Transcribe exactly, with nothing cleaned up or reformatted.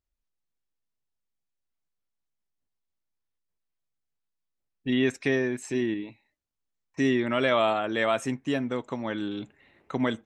Y es que sí, sí, uno le va, le va sintiendo como el, como el